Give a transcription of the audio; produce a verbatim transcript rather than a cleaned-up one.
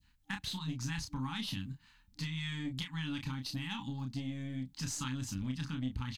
absolute exasperation, do you get rid of the coach now, or do you just say, listen, we just got to be patient